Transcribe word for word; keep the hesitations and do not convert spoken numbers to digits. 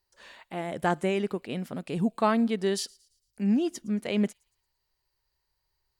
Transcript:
Uh, daar deel ik ook in van, oké, okay, hoe kan je dus niet meteen met